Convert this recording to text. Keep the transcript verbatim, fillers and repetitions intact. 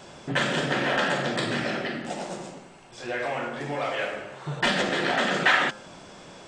Sería como el ritmo labial.